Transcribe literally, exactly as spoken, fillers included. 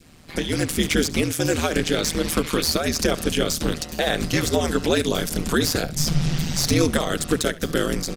The unit features infinite height adjustment for precise depth adjustment and gives longer blade life than presets. Steel guards protect the bearings and